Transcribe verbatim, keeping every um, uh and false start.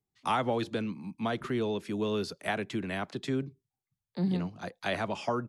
I've always been, my creole, if you will, is attitude and aptitude. Mm-hmm. You know, I, I have a hard